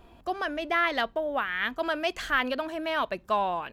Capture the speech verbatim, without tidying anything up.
ก็มันไม่ได้แล้วปะวะก็มันไม่ทันก็ต้องให้แม่ออกไปก่อน